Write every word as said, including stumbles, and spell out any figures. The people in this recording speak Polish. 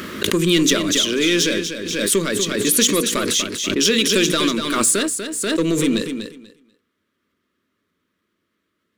powinien działać, że jeżeli, słuchajcie, jesteśmy otwarci, jeżeli ktoś dał nam kasę, to mówimy